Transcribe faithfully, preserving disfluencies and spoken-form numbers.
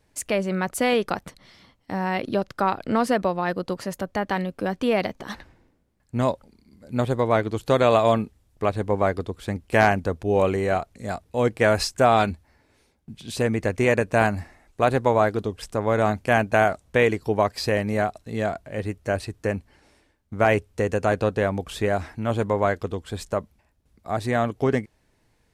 keskeisimmät seikat, jotka nosebo-vaikutuksesta tätä nykyään tiedetään? No, nosebo-vaikutus todella on placebo-vaikutuksen kääntöpuoli ja, ja oikeastaan se, mitä tiedetään placebo-vaikutuksesta, voidaan kääntää peilikuvakseen ja, ja esittää sitten väitteitä tai toteamuksia nosebo-vaikutuksesta. Asia on kuitenkin